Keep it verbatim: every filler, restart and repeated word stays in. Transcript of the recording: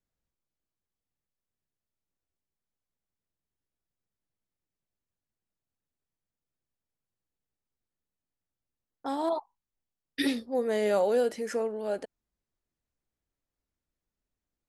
哦，我没有，我有听说过，